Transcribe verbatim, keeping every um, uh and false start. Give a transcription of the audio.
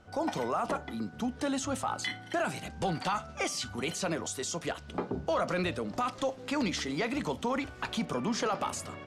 controllata in tutte le sue fasi, per avere bontà e sicurezza nello stesso piatto. Ora prendete un patto che unisce gli agricoltori a chi produce la pasta.